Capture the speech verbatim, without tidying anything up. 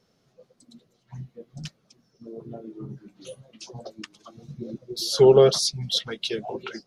Solar seems like a good report.